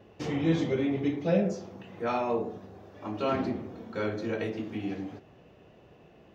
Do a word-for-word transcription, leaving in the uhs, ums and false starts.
A few years, you got any big plans? Yeah, I'll, I'm trying to go to the A T P and